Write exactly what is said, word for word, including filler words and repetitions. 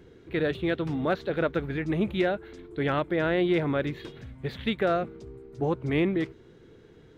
के रैशनिया तो मस्ट, अगर अब तक विज़िट नहीं किया तो यहाँ पे आएँ। ये हमारी हिस्ट्री का बहुत मेन एक